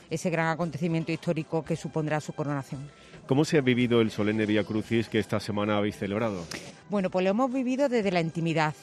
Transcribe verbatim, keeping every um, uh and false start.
ese gran acontecimiento histórico que supondrá su coronación. ¿Cómo se ha vivido el solemne Vía Crucis que esta semana habéis celebrado? Bueno, pues lo hemos vivido desde la intimidad,